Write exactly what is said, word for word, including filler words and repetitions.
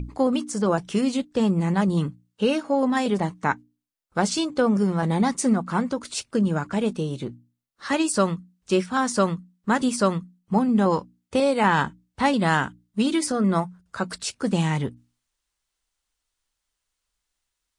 口密度は きゅうじゅってんななにん、平方マイルだった。ワシントン郡はななつの監督地区に分かれている。ハリソン、ジェファーソン、マディソン、モンロー、テイラー、タイラー、ウィルソンの各地区である。